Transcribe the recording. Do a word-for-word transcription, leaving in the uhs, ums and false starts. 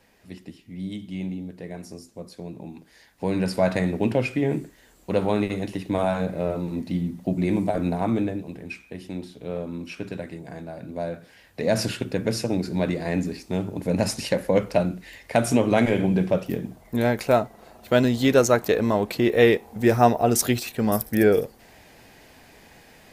wichtig, wie gehen die mit der ganzen Situation um? Wollen die das weiterhin runterspielen oder wollen die endlich mal ähm, die Probleme beim Namen benennen und entsprechend ähm, Schritte dagegen einleiten? Weil der erste Schritt der Besserung ist immer die Einsicht, ne? Und wenn das nicht erfolgt, dann kannst du noch lange rumdebattieren. Ja, klar. Ich meine, jeder sagt ja immer, okay, ey, wir haben alles richtig gemacht, wir